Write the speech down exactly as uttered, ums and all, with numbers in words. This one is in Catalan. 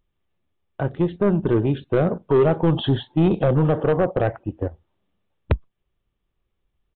Aquesta entrevista podrà consistir en una prova pràctica.